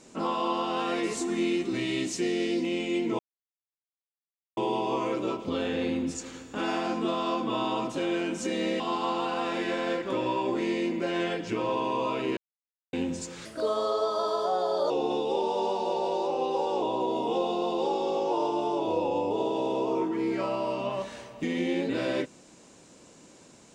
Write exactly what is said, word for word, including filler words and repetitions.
I sweetly singing o'er the plains and the mountains, I echoing their joy. Gloria in